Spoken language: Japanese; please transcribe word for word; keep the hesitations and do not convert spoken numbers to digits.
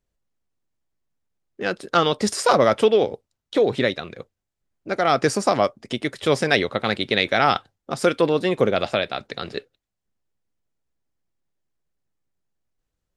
いや、あの、テストサーバーがちょうど今日開いたんだよ。だからテストサーバーって結局調整内容を書かなきゃいけないから、まあ、それと同時にこれが出されたって感じ。